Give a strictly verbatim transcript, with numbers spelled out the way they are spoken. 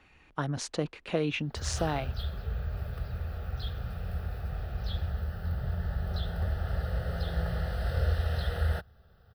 I must take occasion to say.